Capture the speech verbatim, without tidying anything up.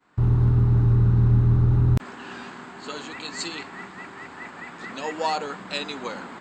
So as you can see, no water anywhere.